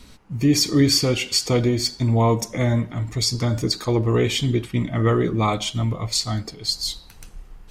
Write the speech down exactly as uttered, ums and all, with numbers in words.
These research studies involved an unprecedented collaboration between a very large number of scientists.